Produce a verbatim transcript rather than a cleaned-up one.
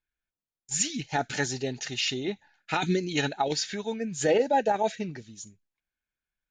Sie, Herr Präsident Trichet, haben in Ihren Ausführungen selber darauf hingewiesen.